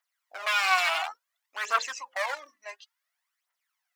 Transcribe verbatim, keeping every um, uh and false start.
uma, um exercício bom, né, que